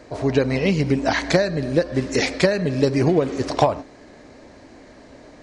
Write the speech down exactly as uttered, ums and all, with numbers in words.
جميعه بالأحكام بالإحكام الذي هو الإتقان.